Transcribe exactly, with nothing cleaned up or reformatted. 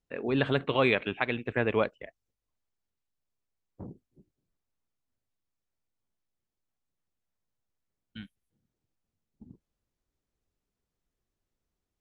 وايه اللي خلاك تغير للحاجه اللي انت فيها دلوقتي يعني؟ مم.